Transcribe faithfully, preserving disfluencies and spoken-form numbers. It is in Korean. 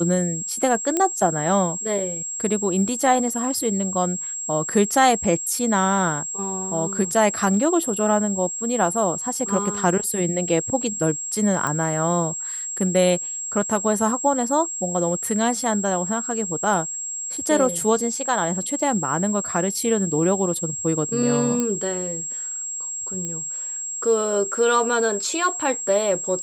는 시대가 끝났잖아요. 네. 그리고 인디자인에서 할 수 있는 건 어, 글자의 배치나 어, 어, 글자의 간격을 조절하는 것뿐이라서 사실 그렇게 아, 다룰 수 있는 게 폭이 넓지는 않아요. 근데 그렇다고 해서 학원에서 뭔가 너무 등한시한다고 생각하기보다 실제로 네. 주어진 시간 안에서 최대한 많은 걸 가르치려는 노력으로 저는 보이거든요. 음, 네. 그렇군요. 그, 그러면은 취업할 때